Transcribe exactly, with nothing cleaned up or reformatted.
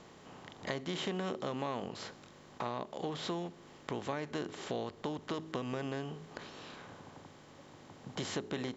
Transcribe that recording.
Additional amounts are also provided for total permanent disability